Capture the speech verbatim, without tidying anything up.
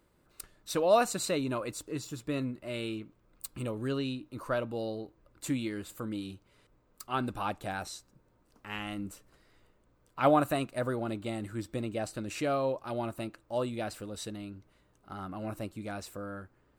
So all that's to say, you know, it's it's just been a, you know, really incredible two years for me on the podcast. And I want to thank everyone again who's been a guest on the show. I want to thank all you guys for listening. Um, I want to thank you guys for